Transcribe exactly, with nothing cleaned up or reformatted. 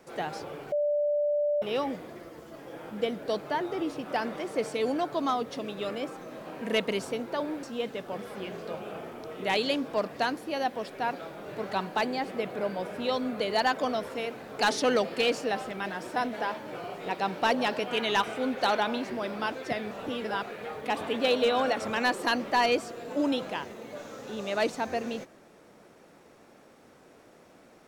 León. Del total de visitantes, ese uno coma ocho millones representa un siete por ciento. De ahí la importancia de apostar por campañas de promoción, de dar a conocer, caso lo que es la Semana Santa, la campaña que tiene la Junta ahora mismo en marcha en Castilla y León. La Semana Santa es única y me vais a permitir